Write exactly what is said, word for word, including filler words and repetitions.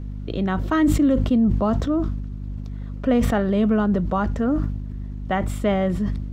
in a fancy looking bottle. Place a label on the bottle that says